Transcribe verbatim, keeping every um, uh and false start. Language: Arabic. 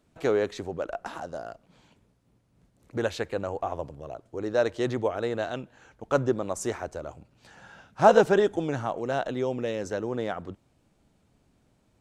ويكشف بلاء، هذا بلا شك أنه أعظم الضلال، ولذلك يجب علينا أن نقدم النصيحة لهم. هذا فريق من هؤلاء اليوم لا يزالون يعبدون